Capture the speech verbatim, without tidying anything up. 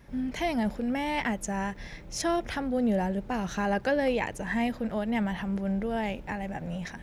อืมถ้าอย่างงั้นคุณแม่อาจจะชอบทำบุญอยู่แล้วหรือเปล่าคะแล้วก็เลยอยากจะให้คุณโอ๊ตเนี่ยมาทำบุญด้วยอะไรแบบนี้ค่ะ